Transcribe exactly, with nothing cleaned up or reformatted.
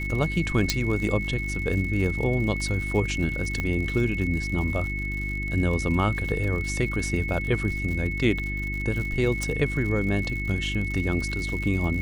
The lucky twenty were the objects of envy of all not so fortunate as to be included in this number, and there was a marked air of secrecy about everything they did that appealed to every romantic motion of the youngsters looking on.